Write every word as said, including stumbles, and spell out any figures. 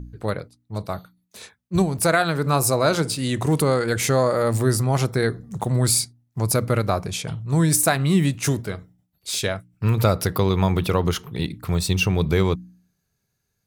поряд. Отак. Ну, це реально від нас залежить, і круто, якщо ви зможете комусь оце передати ще. Ну і самі відчути ще. Ну так, це коли, мабуть, робиш комусь іншому диво.